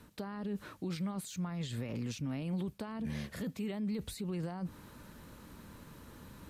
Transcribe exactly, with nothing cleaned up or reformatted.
enlutar os nossos mais velhos, não é? Enlutar, retirando-lhe a possibilidade